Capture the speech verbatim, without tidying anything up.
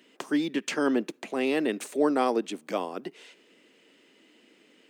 predetermined plan and foreknowledge of God.